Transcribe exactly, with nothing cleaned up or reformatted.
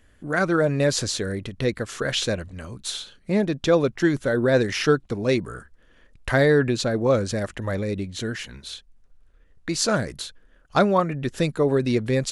Rather unnecessary to take a fresh set of notes, and to tell the truth I rather shirked the labor, tired as I was after my late exertions. Besides, I wanted to think over the events